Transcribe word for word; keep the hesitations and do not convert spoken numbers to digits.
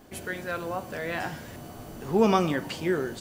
Which brings out a lot there, yeah. Who among your peers